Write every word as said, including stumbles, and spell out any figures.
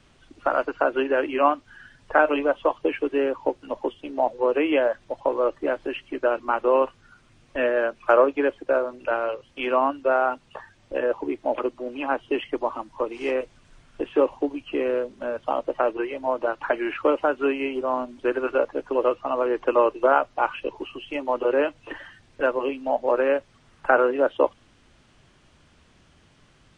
صنعت فضایی در ایران طراحی و ساخته شده. خب نخستین ماهواره مخابراتی هستش که در مدار قرار گرفته در, در ایران و خب یک ماهواره بومی هستش که با همکاری بسیار خوبی که صنعت فضایی ما در پژوهشگاه فضایی ایران زیر وزارت ارتباطات فناوری اطلاعات و بخش خصوصی ما داره، در واقع این ماهواره طراحی و ساخت